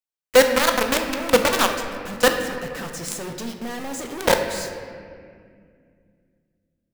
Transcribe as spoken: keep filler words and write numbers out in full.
Then rather make me all about. I don't think the cut is so deep, man, as it looks.